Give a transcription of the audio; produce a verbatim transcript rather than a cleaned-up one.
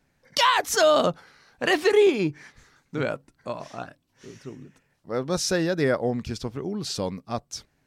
Cazzo! Referi! Du vet, ja, nej, det är otroligt. Jag vill bara säga det om Kristoffer Olsson, att